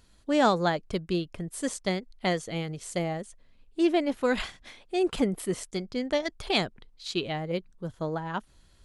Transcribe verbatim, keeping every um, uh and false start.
We all like to be consistent, as Annie says, even if we're inconsistent in the attempt," she added, with a laugh.